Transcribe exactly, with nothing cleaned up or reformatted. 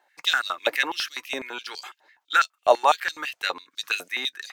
كان ما كانوش ميتين من الجوع، لا الله كان مهتم بتسديد